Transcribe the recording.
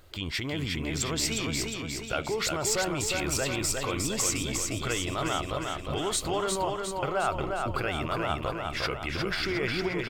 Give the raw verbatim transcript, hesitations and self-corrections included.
Кінчення війни з Росією. Також на саміті замість комісії Україна-НАТО було створено Раду Україна-НАТО, що підвищує рівень